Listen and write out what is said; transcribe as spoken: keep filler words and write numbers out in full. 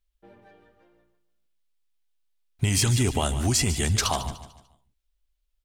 你将夜晚无限延长，